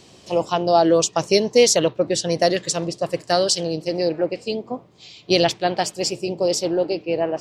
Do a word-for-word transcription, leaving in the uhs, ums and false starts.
alojando a los pacientes y a los propios sanitarios que se han visto afectados en el incendio del bloque cinco y en las plantas tres y cinco de ese bloque, que eran las